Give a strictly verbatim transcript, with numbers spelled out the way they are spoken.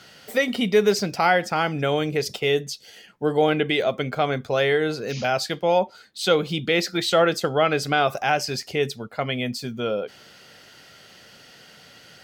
I think he did this entire time knowing his kids were going to be up-and-coming players in basketball. So he basically started to run his mouth as his kids were coming into the